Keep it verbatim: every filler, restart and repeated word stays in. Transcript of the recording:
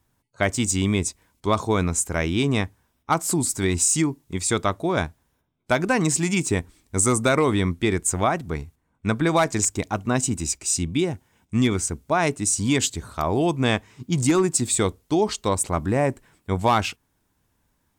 Хотите иметь плохое настроение, отсутствие сил и все такое? Тогда не следите за здоровьем перед свадьбой, наплевательски относитесь к себе, не высыпайтесь, ешьте холодное и делайте все то, что ослабляет ваш